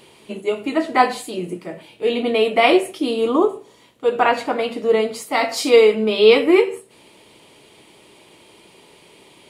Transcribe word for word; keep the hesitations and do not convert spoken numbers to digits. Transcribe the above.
Eu fiz atividade física, eu eliminei dez quilos, foi praticamente durante sete meses.